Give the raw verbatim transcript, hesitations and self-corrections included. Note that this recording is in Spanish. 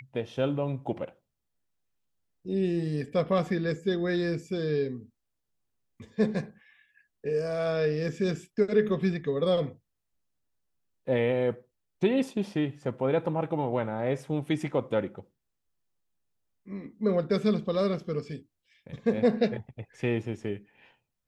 de Sheldon Cooper. Y está fácil, este güey es... Eh... Ay, ese es teórico físico, ¿verdad? Eh, sí, sí, sí, se podría tomar como buena. Es un físico teórico. Me volteé a hacer las palabras, pero sí. Eh, eh, eh, sí, sí, sí.